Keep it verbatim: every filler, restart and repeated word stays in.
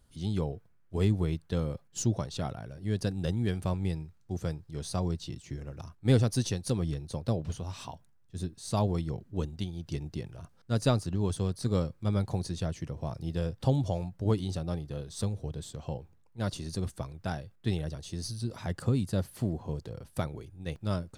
已经有微微的舒缓下来了，因为在能源方面部分有稍微解决了啦，没有像之前这么严重，但我不说它好，就是稍微有稳定一点点啦。那这样子如果说这个慢慢控制下去的话，你的通膨不会影响到你的生活的时候，那其实这个房贷对你来讲其实是还可以在负荷的范围内，那可